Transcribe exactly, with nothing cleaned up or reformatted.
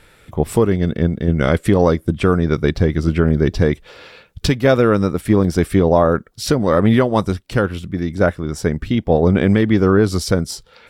equal footing, and, and, and I feel like the journey that they take is a journey they take together, and that the feelings they feel are similar. I mean, you don't want the characters to be the, exactly the same people, and, and maybe there is a sense